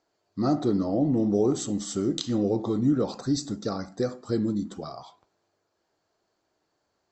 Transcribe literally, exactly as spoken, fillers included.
Maintenant, nombreux sont ceux qui ont reconnu leur triste caractère prémonitoire.